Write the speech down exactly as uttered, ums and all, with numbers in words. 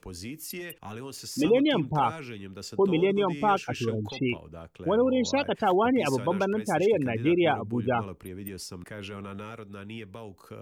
pozicije, ali on se samo tim traženjem da se to odgodi još više ukopao. Dakle, wani wurin shakatawa ne a babban birnin tarayyar Najeriya Abuja. Prije vidio sam, kaže, ona narodna nije bauk